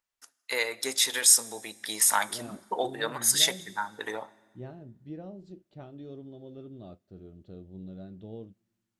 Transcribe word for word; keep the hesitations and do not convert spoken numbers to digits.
Eee, geçirirsin bu bilgiyi sanki. Ya, Nasıl oluyor? Nasıl biraz şekillendiriyor? yani birazcık kendi yorumlamalarımla aktarıyorum tabii bunları. Hani doğru